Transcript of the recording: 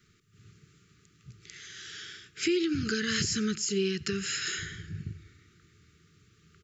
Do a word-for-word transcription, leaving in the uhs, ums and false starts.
фильм гора самоцветов.